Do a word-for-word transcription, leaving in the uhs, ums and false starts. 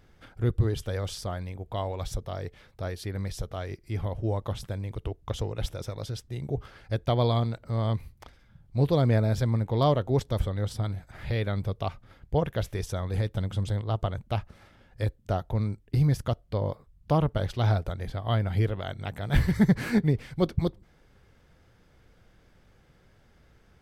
rypyistä jossain niin kuin kaulassa tai, tai silmissä tai ihohuokosten niin kuin tukkaisuudesta ja sellaisesta, niin kuin, että tavallaan äh, mulla tulee mieleen semmoinen, kun Laura Gustafsson jossain heidän tota, podcastissa oli heittänyt niin semmoisen läpän, että, että kun ihmiset katsoo tarpeeksi läheltä, niin se on aina hirveän näköinen. niin, mut, mut